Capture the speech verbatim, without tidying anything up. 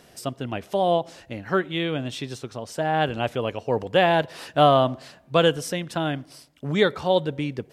something might fall and hurt you, and then she just looks all sad, and I feel like a horrible dad. Um, but at the same time, we are called to be